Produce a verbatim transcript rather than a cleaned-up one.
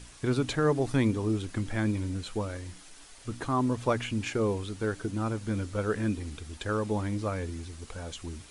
It is a terrible thing to lose a companion in this way, but calm reflection shows that there could not have been a better ending to the terrible anxieties of the past week.